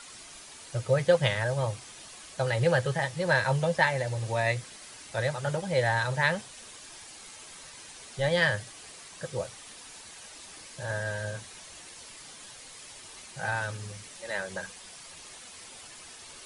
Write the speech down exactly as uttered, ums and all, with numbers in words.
Rồi cuối chốt hạ đúng không? Câu này nếu mà tôi thắng, nếu mà ông đoán sai là mình què, còn nếu mà ông đoán đúng thì là ông thắng. Nhớ nha. Kết quả à, à, cái nào nè.